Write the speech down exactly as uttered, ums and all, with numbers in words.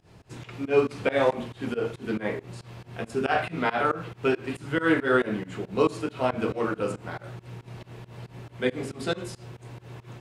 notes bound to the, to the names. And so that can matter, but it's very, very unusual. Most of the time, the order doesn't matter. Making some sense?